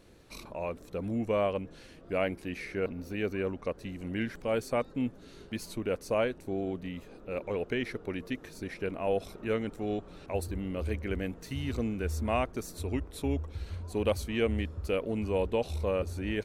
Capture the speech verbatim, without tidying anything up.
Auf der Mu waren wir eigentlich einen sehr, sehr lukrativen Milchpreis hatten, bis zu der Zeit, wo die äh, europäische Politik sich dann auch irgendwo aus dem Reglementieren des Marktes zurückzog, sodass wir mit äh, unserer doch äh, sehr